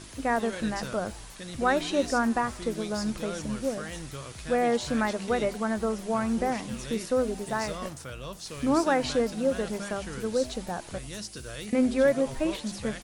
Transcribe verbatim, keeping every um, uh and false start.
gathered from that book why she had gone back to the lone place in the woods, whereas she might have wedded one of those warring barons who sorely desired her, nor why she had yielded herself to the witch of that place, and endured with patience her